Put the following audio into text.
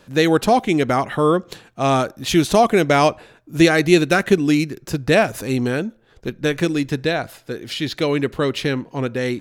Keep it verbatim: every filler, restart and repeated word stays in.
They were talking about her. Uh, she was talking about the idea that that could lead to death. Amen. That that could lead to death. That if she's going to approach him on a date